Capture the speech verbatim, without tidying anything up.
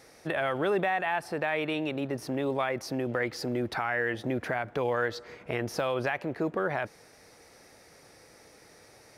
Uh, really bad aciditing. It needed some new lights, some new brakes, some new tires, new trap doors. And so Zach and Cooper have